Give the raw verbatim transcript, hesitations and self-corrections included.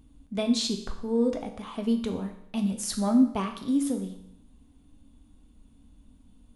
Then she pulled at the heavy door, and it swung back easily.